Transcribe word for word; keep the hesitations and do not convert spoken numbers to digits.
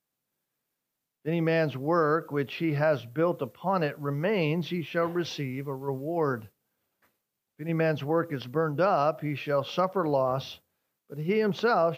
If any man's work which he has built upon it remains, he shall receive a reward. If any man's work is burned up, he shall suffer loss, but he himself